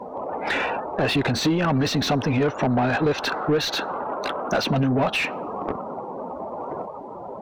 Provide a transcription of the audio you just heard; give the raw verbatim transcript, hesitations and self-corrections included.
As you can see, I'm missing something here from my left wrist. That's my new watch.